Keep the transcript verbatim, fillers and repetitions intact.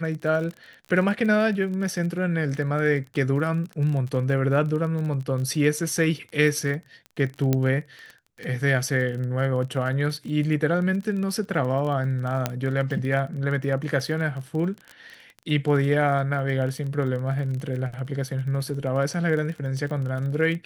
y tal, pero más que nada yo me centro en el tema de que duran un montón, de verdad duran un montón. Si ese seis ese que tuve es de hace nueve ocho años y literalmente no se trababa en nada, yo le metía, le metía aplicaciones a full y podía navegar sin problemas entre las aplicaciones, no se traba. Esa es la gran diferencia con Android.